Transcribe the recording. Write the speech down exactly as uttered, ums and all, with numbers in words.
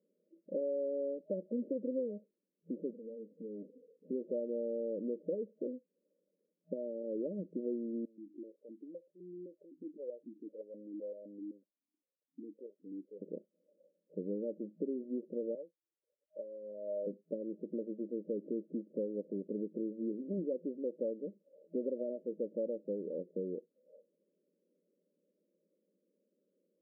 Uh, pá, comecei a trabalhar. Comecei a trabalhar, estive cá na, na sexta. Pá, já, estive aí mais tempo, mas comecei a trabalhar, comecei a trabalhar no no curso, no curso. Já tive três dias de trabalho. Pá, não sei como é que eu tive feito, eu tive feito, já tive três dias e já tive uma folga. Vou gravar à sexta-feira, ou seja,